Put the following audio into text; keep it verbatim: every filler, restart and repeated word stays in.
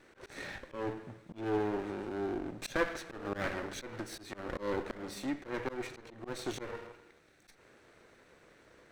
Przed programem, przed decyzją o komisji pojawiały się takie głosy, że